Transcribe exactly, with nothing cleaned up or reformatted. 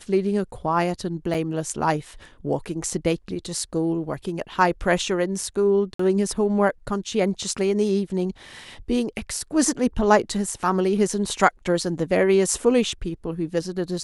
leading a quiet and blameless life, walking sedately to school, working at high pressure in school, doing his homework conscientiously in the evening, being exquisitely polite to his family, his instructors, and the various foolish people who visited his